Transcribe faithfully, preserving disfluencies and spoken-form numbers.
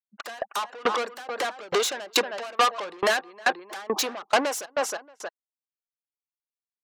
तर आपण करता त्या प्रदूषणाची पर्वा करिनात तांची म्हाका नसा